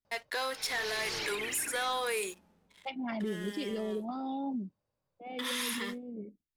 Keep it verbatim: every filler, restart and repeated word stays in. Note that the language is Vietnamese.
Là câu trả lời đúng rồi. Em hòa điểm với chị rồi đúng không? Yeah, yeah, yeah.